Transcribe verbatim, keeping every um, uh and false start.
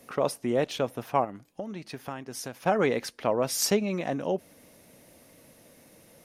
Across the edge of the farm, only to find a safari explorer singing an open